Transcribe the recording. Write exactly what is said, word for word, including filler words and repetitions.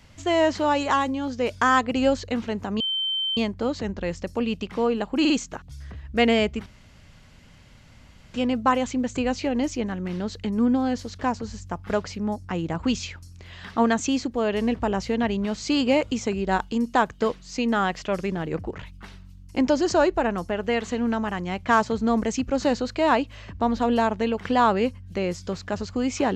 de eso hay años de agrios enfrentamientos entre este político y la jurista. Benedetti tiene varias investigaciones y en al menos en uno de esos casos está próximo a ir a juicio. Aún así, su poder en el Palacio de Nariño sigue y seguirá intacto si nada extraordinario ocurre. Entonces hoy, para no perderse en una maraña de casos, nombres y procesos que hay, vamos a hablar de lo clave de estos casos judiciales